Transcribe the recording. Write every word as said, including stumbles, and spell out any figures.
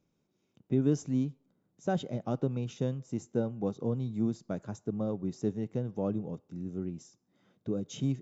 previously such an automation system was only used by customer with significant volume of deliveries to achieve